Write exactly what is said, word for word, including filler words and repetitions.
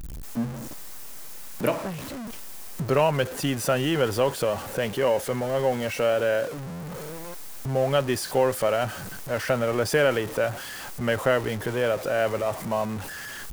Bra. Bra med tidsangivelse också, tänker jag. För många gånger så är det många discgolfare, jag generaliserar lite, mig själv inkluderat, är väl att man